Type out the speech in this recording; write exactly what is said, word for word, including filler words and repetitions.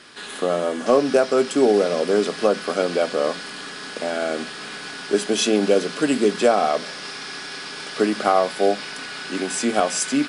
from Home Depot Tool Rental. There's a plug for Home Depot, and this machine does a pretty good job. Pretty powerful. You can see how steep